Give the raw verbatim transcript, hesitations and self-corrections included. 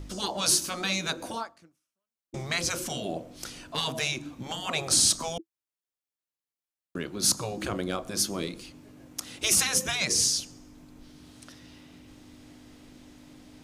what was for me the quite confusing metaphor of the morning school. It was school coming up this week. He says this: